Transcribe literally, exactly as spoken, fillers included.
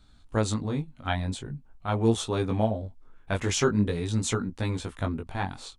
"Presently," I answered, "I will slay them all, after certain days and certain things have come to pass."